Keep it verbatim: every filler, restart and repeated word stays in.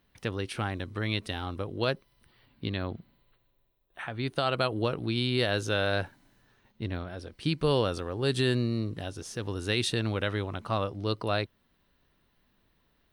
actively trying to bring it down. But what, you know, have you thought about what we as a, you know, as a people, as a religion, as a civilization, whatever you want to call it, look like?